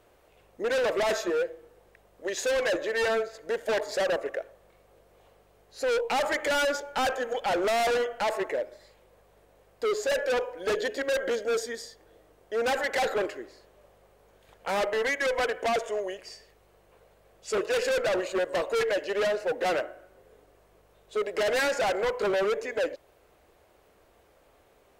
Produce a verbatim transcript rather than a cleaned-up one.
middle of last year, we saw Nigerians be fought in South Africa. So Africans aren't even allowing Africans to set up legitimate businesses in African countries. I have been reading over the past two weeks suggestions that we should evacuate Nigerians from Ghana. So the Ghanaians are not tolerating Nigeria.